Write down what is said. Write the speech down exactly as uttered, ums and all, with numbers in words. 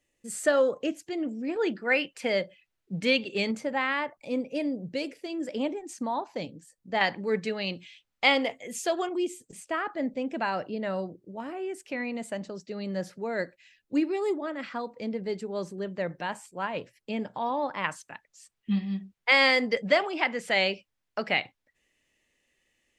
So it's been really great to dig into that in, in big things and in small things that we're doing. And so when we stop and think about, you know, why is Caring Essentials doing this work? We really want to help individuals live their best life in all aspects. Mm-hmm. And then we had to say, okay,